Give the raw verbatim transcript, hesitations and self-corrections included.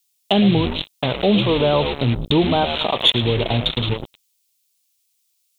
en moet er onverwijld een doelmatige actie worden uitgevoerd.